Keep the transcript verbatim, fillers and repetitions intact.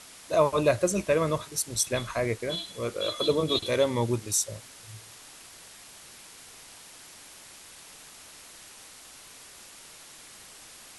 لا هو اللي اعتزل تقريبا واحد اسمه اسلام حاجه كده، وحوده بندق تقريبا موجود لسه.